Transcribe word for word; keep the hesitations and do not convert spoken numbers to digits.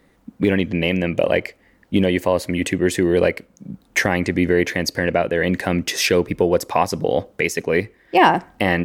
we don't need to name them, but like, you know, you follow some YouTubers who are like trying to be very transparent about their income to show people what's possible, basically. Yeah. And